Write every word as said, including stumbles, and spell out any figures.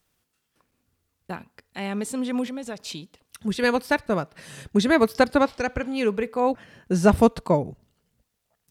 Tak, a já myslím, že můžeme začít. Můžeme odstartovat. Můžeme odstartovat teda první rubrikou Za fotkou.